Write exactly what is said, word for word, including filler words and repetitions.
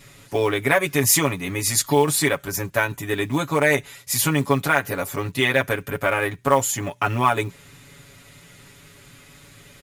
Dopo le gravi tensioni dei mesi scorsi, i rappresentanti delle due Coree si sono incontrati alla frontiera per preparare il prossimo annuale incontro